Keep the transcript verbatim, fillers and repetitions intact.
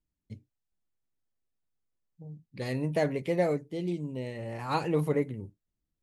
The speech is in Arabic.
لان انت قبل كده قلت لي ان عقله في رجله.